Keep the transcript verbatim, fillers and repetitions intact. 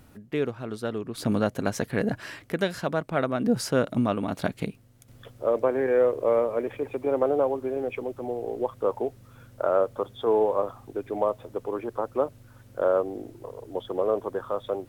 ډیرو هلو ځلو وروسته مو دا ترلاسه کړې ده که دغه خبر په اړه باندې اوس معلومات راکړئ. بله علي خیل صاحب ډېره مننه اول د دې نه چې موږ ته مو وخت راکړو تر څو د جومات د پروژې په هکله مسلمانانو ته خاصا